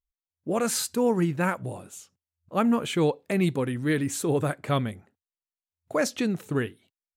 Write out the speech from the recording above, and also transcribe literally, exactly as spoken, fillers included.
What a story that was! I'm not sure anybody really saw that coming. Question three.